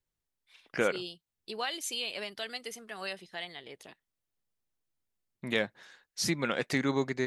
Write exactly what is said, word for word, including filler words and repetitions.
Claro, Sí, igual sí, eventualmente siempre me voy a fijar en la letra. ya. Sí, bueno, este grupo que te